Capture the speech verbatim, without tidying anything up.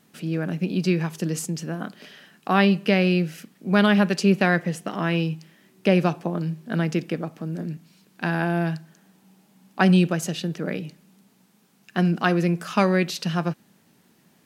for you, and I think you do have to listen to that. I gave, when I had the two therapists that I gave up on, and I did give up on them, uh, I knew by session three. And I was encouraged to have a